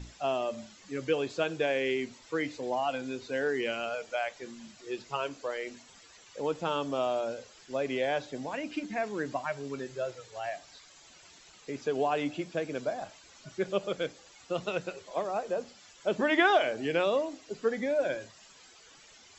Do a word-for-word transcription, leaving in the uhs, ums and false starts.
Um, you know, Billy Sunday preached a lot in this area back in his time frame. And one time, uh, a lady asked him, "Why do you keep having revival when it doesn't last?" He said, "Why do you keep taking a bath?" All right, that's that's pretty good, you know? That's pretty good.